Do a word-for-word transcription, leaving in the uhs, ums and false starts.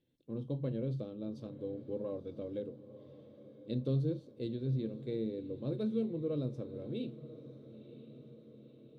Unos compañeros estaban lanzando un borrador de tablero. Entonces ellos decidieron que lo más gracioso del mundo era lanzármelo a mí.